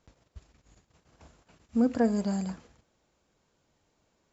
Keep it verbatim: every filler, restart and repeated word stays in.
мы проверяли